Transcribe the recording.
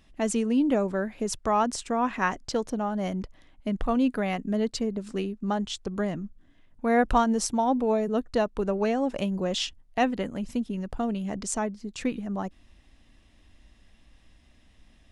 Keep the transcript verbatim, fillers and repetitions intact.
As he leaned over, his broad straw hat tilted on end, and Pony Grant meditatively munched the brim, whereupon the small boy looked up with a wail of anguish, evidently thinking the pony had decided to treat him like